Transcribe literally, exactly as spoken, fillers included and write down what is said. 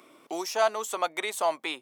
ਊਸ਼ਾ ਨੂੰ ਸਮੱਗਰੀ ਸੌਂਪੀ।